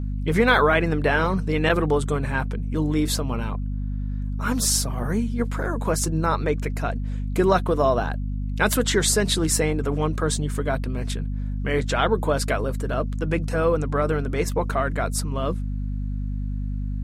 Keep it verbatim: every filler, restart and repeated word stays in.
If you're not writing them down, the inevitable is going to happen. You'll leave someone out. I'm sorry, your prayer request did not make the cut. Good luck with all that. That's what you're essentially saying to the one person you forgot to mention. Mary's job request got lifted up. The big toe and the brother and the baseball card got some love.